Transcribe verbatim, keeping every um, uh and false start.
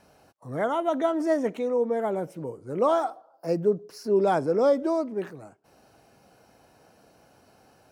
אומר רבא גם זה, זה כאילו אומר על עצמו. זה לא עדות פסולה, זה לא עדות בכלל.